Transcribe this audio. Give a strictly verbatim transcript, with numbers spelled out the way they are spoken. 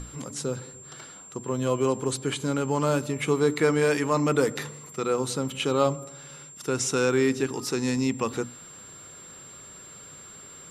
Ať se to pro něho bylo prospěšné nebo ne. Tím člověkem je Ivan Medek, kterého jsem včera v té sérii těch ocenění plaket